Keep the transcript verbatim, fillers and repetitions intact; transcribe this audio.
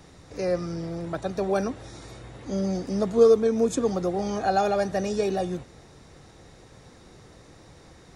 eh, bastante bueno. Mm, no pude dormir mucho porque me tocó al lado de la ventanilla y la lluvia.